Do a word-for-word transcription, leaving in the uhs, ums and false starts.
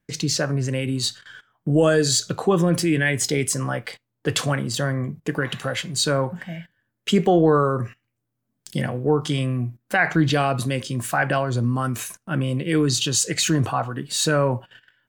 sixties, seventies, and eighties was equivalent to the United States in like the twenties during the Great Depression. So okay. people were, you know, working factory jobs, making five dollars a month. I mean, it was just extreme poverty. So